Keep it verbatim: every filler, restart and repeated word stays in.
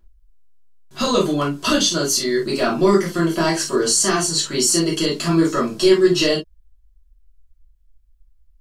Hello everyone, Punchnuts here. We got more confirmed facts for Assassin's Creed Syndicate coming from Gamergen.